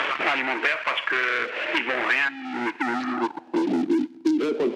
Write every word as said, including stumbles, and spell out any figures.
alimentaire parce qu'ils ne vont rien